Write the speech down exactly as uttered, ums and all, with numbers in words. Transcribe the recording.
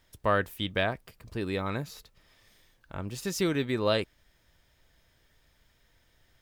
Bard feedback, completely honest, um, just to see what it'd be like.